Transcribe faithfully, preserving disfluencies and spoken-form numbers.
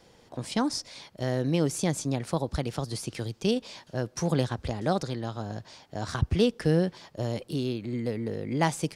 confiance, euh, mais aussi un signal fort auprès des forces de sécurité euh, pour les rappeler à l'ordre et leur euh, rappeler que euh, et le, le, la sécurité